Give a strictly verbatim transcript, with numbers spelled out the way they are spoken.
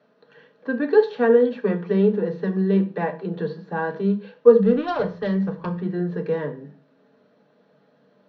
The biggest challenge when planning to assimilate back into society was building up a sense of confidence again.